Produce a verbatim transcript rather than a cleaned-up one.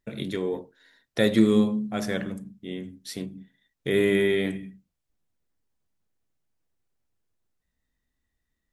y yo te ayudo a hacerlo. Y sí. Eh,